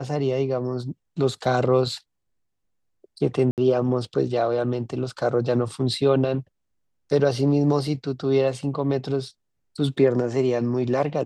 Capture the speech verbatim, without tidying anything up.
pasaría, digamos, los carros que tendríamos, pues ya obviamente los carros ya no funcionan, pero asimismo si tú tuvieras cinco metros, tus piernas serían muy largas,